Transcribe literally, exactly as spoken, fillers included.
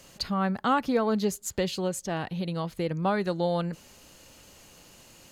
Time archaeologist specialist uh, heading off there to mow the lawn.